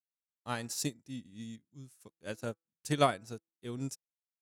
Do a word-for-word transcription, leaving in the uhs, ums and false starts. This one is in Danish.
egensindig i udf altså tilegne sig evnen